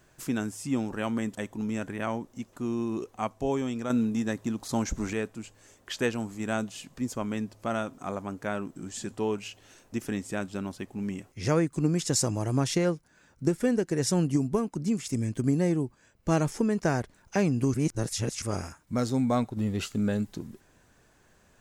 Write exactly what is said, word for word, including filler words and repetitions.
financiam realmente a economia real e que apoiam em grande medida aquilo que são os projetos que estejam virados principalmente para alavancar os setores diferenciados da nossa economia. Já o economista Samora Machel defende a criação de um banco de investimento mineiro para fomentar a indústria da Artes. Mas um banco de investimento